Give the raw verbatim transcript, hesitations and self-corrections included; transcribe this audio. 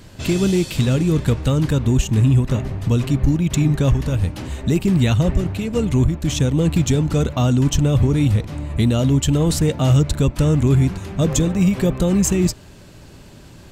केवल एक खिलाड़ी और कप्तान का दोष नहीं होता बल्कि पूरी टीम का होता है। लेकिन यहाँ पर केवल रोहित शर्मा की जमकर आलोचना हो रही है। इन आलोचनाओं से आहत कप्तान रोहित अब जल्दी ही कप्तानी से इस